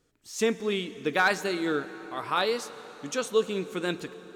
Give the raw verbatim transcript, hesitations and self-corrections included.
simply the guys that you're are highest, you're just looking for them to